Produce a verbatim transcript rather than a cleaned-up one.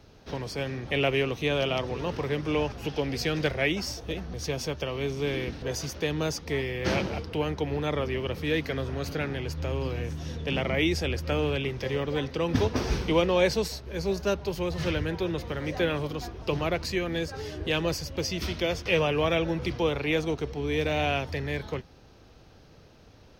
conocer en, en la biología del árbol, ¿no? Por ejemplo, su condición de raíz, ¿sí? Se hace a través de, de sistemas que actúan como una radiografía y que nos muestran el estado de, de la raíz, el estado del interior del tronco. Y bueno, esos, esos datos o esos elementos nos permiten a nosotros tomar acciones ya más específicas, evaluar algún tipo de riesgo que pudiera tener con